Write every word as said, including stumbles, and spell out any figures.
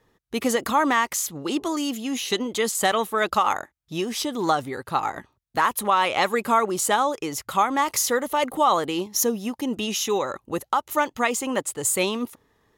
Because at CarMax, we believe you shouldn't just settle for a car. You should love your car. That's why every car we sell is CarMax certified quality, so you can be sure with upfront pricing that's the same.